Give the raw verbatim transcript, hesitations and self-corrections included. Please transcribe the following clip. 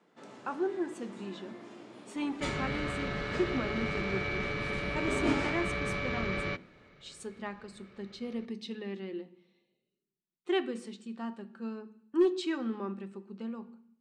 având însă grijă să intercaleze cât mai multe lucruri care să întărească speranța și să treacă sub tăcere pe cele rele. Trebuie să știi, tată, că nici eu nu m-am prefăcut deloc.